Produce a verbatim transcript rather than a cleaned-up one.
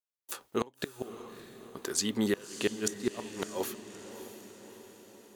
ruckte hoch, und der Siebenjährige riss die Augen auf.